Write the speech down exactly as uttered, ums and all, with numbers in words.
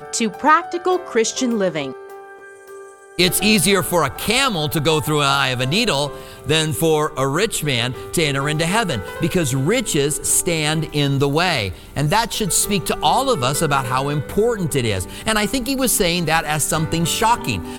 to practical Christian living. It's easier for a camel to go through an eye of a needle than for a rich man to enter into heaven, because riches stand in the way. And that should speak to all of us about how important it is. And I think he was saying that as something shocking.